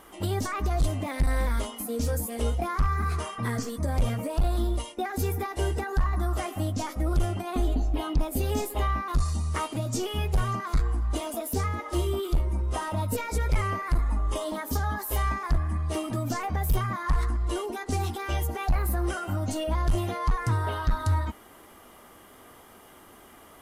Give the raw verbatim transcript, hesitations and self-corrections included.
e vai te ajudar. Se você lutar, a vitória vem. Deus está do teu lado, vai ficar tudo bem. Não desista, acredita, Deus está aqui para te ajudar. Tenha força, tudo vai passar. Nunca perca a esperança, um novo dia virá.